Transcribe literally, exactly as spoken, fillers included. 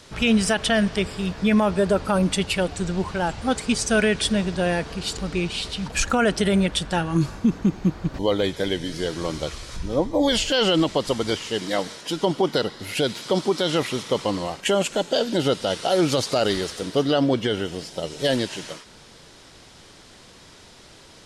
Pięć zaczętych i nie mogę dokończyć od dwóch lat. Od historycznych do jakichś powieści. W szkole tyle nie czytałam. Wolę i telewizję oglądać. No mówię szczerze, no po co będę ściemniał? Czy komputer? W komputerze wszystko pan ma. Książka pewnie, że tak, a już za stary jestem. To dla młodzieży zostawię. Ja nie czytam.